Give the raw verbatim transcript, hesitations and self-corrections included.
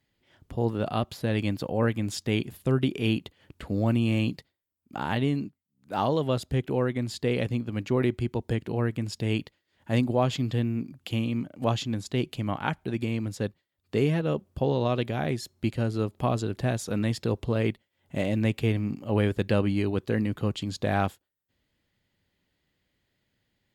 pulled the upset against Oregon State, thirty-eight twenty-eight. I didn't, all of us picked Oregon State. I think the majority of people picked Oregon State. I think Washington came, Washington State came out after the game and said they had to pull a lot of guys because of positive tests, and they still played, and they came away with a W with their new coaching staff.